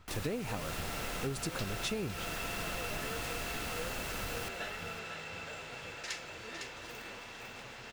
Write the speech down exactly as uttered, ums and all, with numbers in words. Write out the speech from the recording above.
Today, however, there was to come a change.